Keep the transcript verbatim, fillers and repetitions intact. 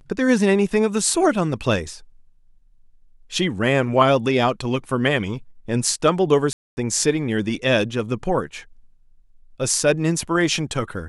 but there isn't anything of the sort on the place." She ran wildly out to look for Mammy and stumbled over something sitting near the edge of the porch. A sudden inspiration took her.